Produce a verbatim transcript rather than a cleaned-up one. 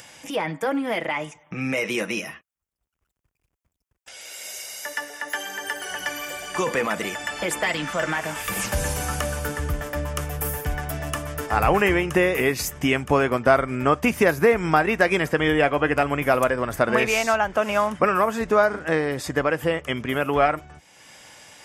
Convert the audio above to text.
Y Antonio Herraiz. Mediodía. COPE Madrid. Estar informado. A la una y veinte es tiempo de contar noticias de Madrid aquí en este Mediodía COPE. ¿Qué tal, Mónica Álvarez? Buenas tardes. Muy bien, hola, Antonio. Bueno, nos vamos a situar, eh, si te parece, en primer lugar